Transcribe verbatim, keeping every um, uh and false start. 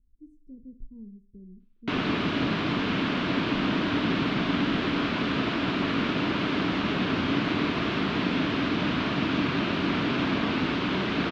This double power has been...